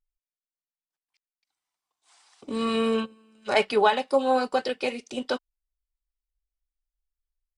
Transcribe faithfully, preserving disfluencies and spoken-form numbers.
Mm, es que igual es como encuentro que es distinto.